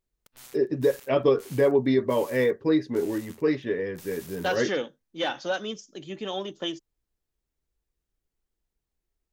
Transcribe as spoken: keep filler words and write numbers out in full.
That, I thought that would be about ad placement, where you place your ads at. Then, that's right? True. Yeah. So that means like you can only place